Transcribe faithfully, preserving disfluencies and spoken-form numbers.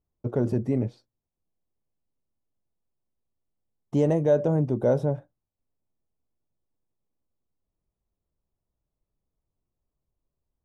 Los calcetines. ¿Tienes gatos en tu casa?